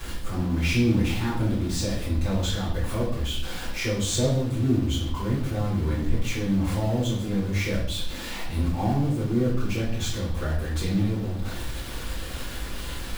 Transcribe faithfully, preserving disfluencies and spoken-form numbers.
from a machine which happened to be set in telescopic focus shows several views of great value in picturing the falls of the other ships, and all of the rear projectoscope records enable